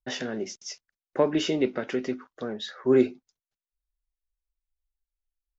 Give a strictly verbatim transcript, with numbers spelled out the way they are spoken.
nationalists, publishing the patriotic poems Hooray!